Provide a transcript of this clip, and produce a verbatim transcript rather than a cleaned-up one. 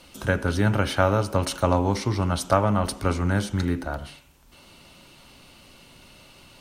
tretes i enreixades dels calabossos on estaven els presoners militars.